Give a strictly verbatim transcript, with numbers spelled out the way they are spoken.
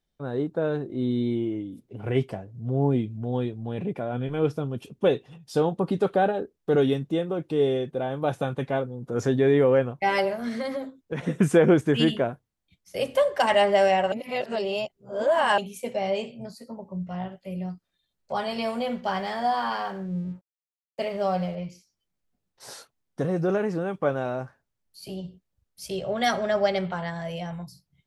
Granaditas y ricas, muy, muy, muy ricas. A mí me gustan mucho. Pues son un poquito caras, pero yo entiendo que traen bastante carne. Entonces yo digo, bueno, Claro. se Sí. justifica. Sí, están caras, la verdad. En realidad, duda, quise pedir, no sé cómo comparártelo. Ponele una empanada, mm, tres dólares. Tres dólares una empanada. Sí, sí, una, una buena empanada, digamos.